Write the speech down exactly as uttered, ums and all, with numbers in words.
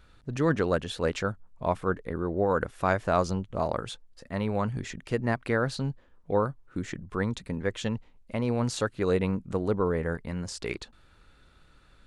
The Georgia legislature offered a reward of five thousand dollars to anyone who should kidnap Garrison or who should bring to conviction anyone circulating the Liberator in the state.